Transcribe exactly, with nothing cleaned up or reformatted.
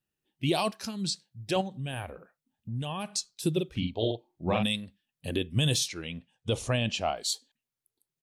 The outcomes don't matter, not to the people running and administering the franchise.